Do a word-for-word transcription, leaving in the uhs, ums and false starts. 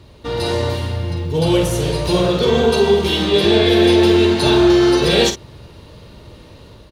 Voice por tu